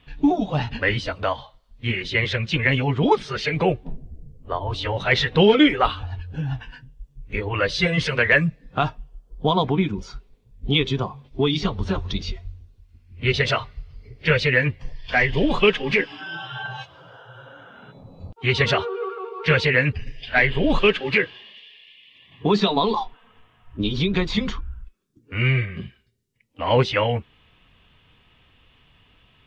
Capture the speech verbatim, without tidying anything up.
误会。没想到叶先生竟然有如此神功，老朽还是多虑了。丢了先生的人啊，王老不必如此。你也知道，我一向不在乎这些。叶先生，这些人该如何处置？叶先生，这些人该如何处置？我想王老，你应该清楚。嗯，老朽。